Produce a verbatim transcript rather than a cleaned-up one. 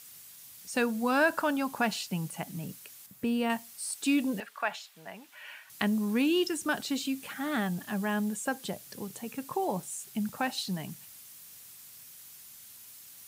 So work on your questioning technique. Be a student of questioning and read as much as you can around the subject or take a course in questioning.